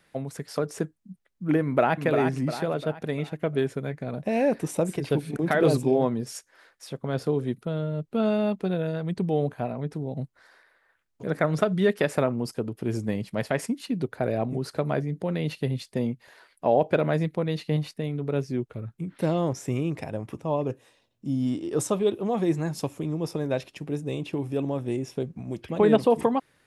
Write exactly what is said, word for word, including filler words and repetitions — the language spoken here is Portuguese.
Como você, só de você lembrar que ela existe, ela já preenche a cabeça, né, cara? É, tu sabe que é Você já tipo fica muito Carlos Brasil. Gomes, você já começa a ouvir. Pá, pá, parará. Muito bom, cara, muito bom. Eu, cara, não sabia que essa era a música do presidente, mas faz sentido, cara. É a música mais imponente que a gente tem. A ópera mais imponente que a gente tem no Brasil, cara. Então, sim, cara, é uma puta obra. E eu só vi uma vez, né? Só fui em uma solenidade que tinha o presidente, eu vi ela uma vez, foi muito Foi na maneiro. sua formatura,